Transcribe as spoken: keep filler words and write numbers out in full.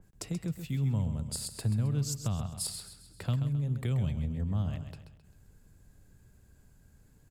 Take a few moments to notice thoughts coming and going in your mind.